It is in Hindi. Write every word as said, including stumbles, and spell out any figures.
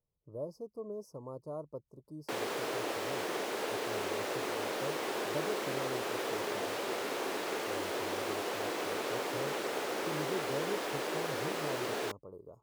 वैसे तो मैं समाचार पत्र की सुरक्षा के समय अपने निश्चित दूर पर बजट बनाने की सोच रहा था। और फिर मुझे इस बात का शक है कि मुझे दैनिक भुगतान ही जारी रखना पड़ेगा।